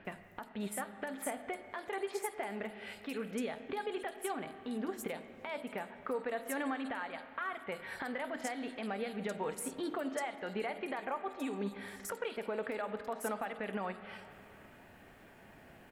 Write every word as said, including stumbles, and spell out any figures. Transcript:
A Pisa dal sette al tredici settembre. Chirurgia, riabilitazione, industria, etica, cooperazione umanitaria, arte. Andrea Bocelli e Maria Luigia Borsi in concerto diretti da Robot Yumi. Scoprite quello che i robot possono fare per noi.